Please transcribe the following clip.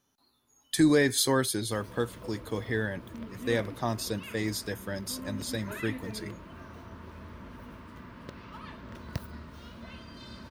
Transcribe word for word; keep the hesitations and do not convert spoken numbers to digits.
Two-wave sources are perfectly coherent if they have a constant phase difference and the same frequency.